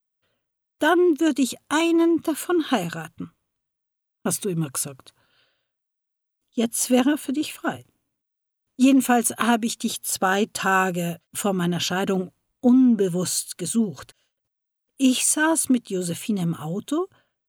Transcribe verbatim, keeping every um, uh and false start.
Dann würde ich einen davon heiraten, hast du immer gesagt. Jetzt wäre er für dich frei. Jedenfalls habe ich dich zwei Tage vor meiner Scheidung unbewusst gesucht. Ich saß mit Josephine im Auto,